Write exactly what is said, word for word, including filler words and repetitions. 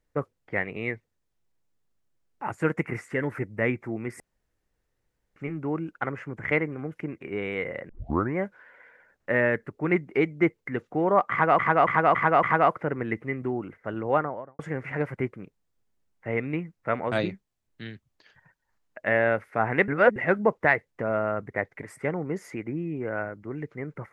بالظبط. يعني ايه، عصرت كريستيانو في بدايته وميسي، الاثنين دول انا مش متخيل ان ممكن إيه آه، تكون اد- ادت للكوره حاجه حاجه حاجه حاجه حاجه اكتر من الاثنين دول. فاللي هو انا انا واثق ان مفيش حاجه فاتتني. فاهمني، فاهم ايوه. قصدي. مم. آه فهنبدا بقى بالحقبه بتاعت آه بتاعت كريستيانو وميسي دي. آه دول الاثنين